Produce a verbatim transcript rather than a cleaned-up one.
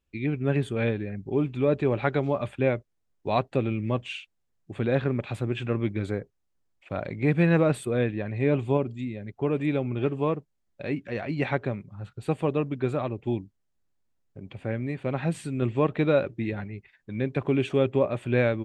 يجي في دماغي سؤال، يعني بقول دلوقتي هو الحكم وقف لعب وعطل الماتش، وفي الاخر ما اتحسبتش ضربة جزاء. فجايب هنا بقى السؤال، يعني هي الفار دي، يعني الكرة دي لو من غير فار اي اي اي حكم هيصفر ضربة جزاء على طول. انت فاهمني؟ فانا حاسس ان الفار كده بي- يعني ان انت كل شويه توقف لعب